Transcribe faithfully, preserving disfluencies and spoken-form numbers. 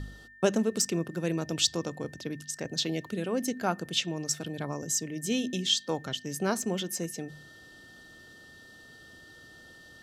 В этом выпуске мы поговорим о том, что такое потребительское отношение к природе, как и почему оно сформировалось у людей и что каждый из нас может с этим